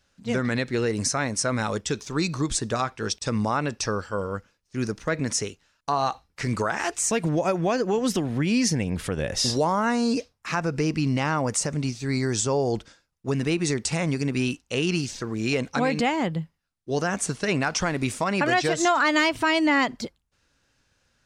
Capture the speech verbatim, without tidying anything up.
Yeah. They're manipulating science somehow. It took three groups of doctors to monitor her through the pregnancy. Uh, congrats. Like, what, what, what was the reasoning for this? Why have a baby now at seventy-three years old? When the babies are ten, you're going to be eighty-three. And I Or mean, dead. Well, that's the thing. Not trying to be funny, I'm but just... Tr- no, and I find that